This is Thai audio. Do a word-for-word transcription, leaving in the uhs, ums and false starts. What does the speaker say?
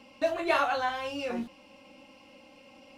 เรื่องมันยาวอะไร